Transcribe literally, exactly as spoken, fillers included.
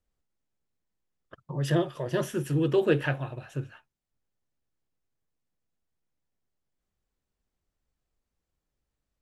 好像好像是植物都会开花吧？是不是？